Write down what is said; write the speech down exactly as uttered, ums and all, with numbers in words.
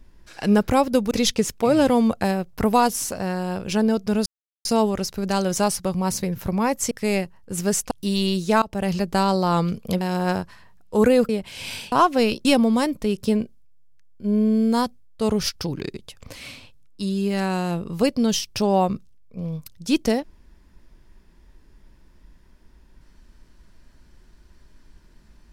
Направду, трішки спойлером, про вас вже неодноразово розповідали в засобах масової інформації з вистав, і я переглядала уривки вистави, і є моменти, які надто розчулюють. І видно, що діти